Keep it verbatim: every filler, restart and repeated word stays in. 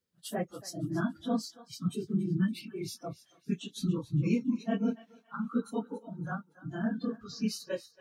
Het feit dat zij naakt was, is natuurlijk een element geweest dat Richardson nog meer moet hebben aangetrokken, omdat daardoor precies werd